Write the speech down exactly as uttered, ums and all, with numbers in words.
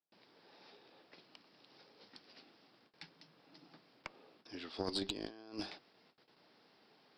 There's your floods again.